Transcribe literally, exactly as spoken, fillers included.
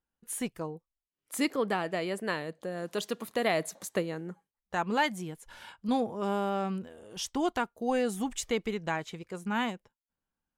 Цикл. Цикл, да, да, я знаю. Это то, что повторяется постоянно. Да, молодец. Ну, э, что такое зубчатая передача? Вика знает?